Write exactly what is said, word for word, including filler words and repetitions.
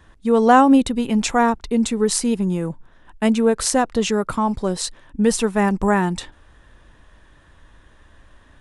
You allow me to be entrapped into receiving you, and you accept as your accomplice Mister Van Brandt.